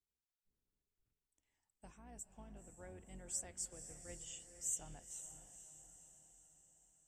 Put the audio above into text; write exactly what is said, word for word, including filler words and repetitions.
The highest point of the road intersects with the ridge summit.